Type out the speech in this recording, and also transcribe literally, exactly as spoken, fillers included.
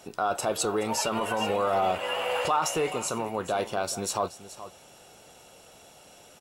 uh, types of rings. Some of them were uh, plastic and some of them were die cast, and this is how